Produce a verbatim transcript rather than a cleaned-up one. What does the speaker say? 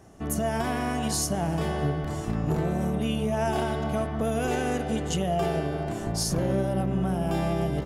Tangis aku melihat kau pergi jauh selamanya